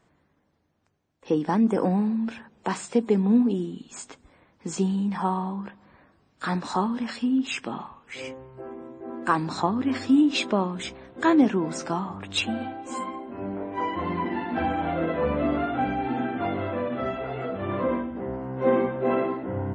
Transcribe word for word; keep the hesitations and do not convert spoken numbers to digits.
پیوند عمر بسته به مویی است، زینهار غمخوار خویش باش. غمخوار خویش باش، غم روزگار چیست؟